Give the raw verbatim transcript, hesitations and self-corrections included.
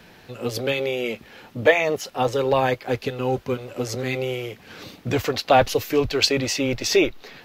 as many bands as I like. I can open as many different types of filters, etc, et cetera.